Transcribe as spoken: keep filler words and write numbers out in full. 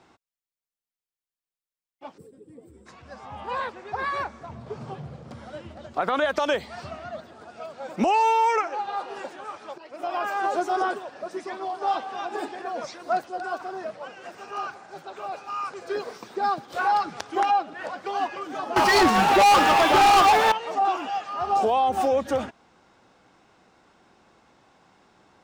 Attendez, attendez. Moule. Trois en faute.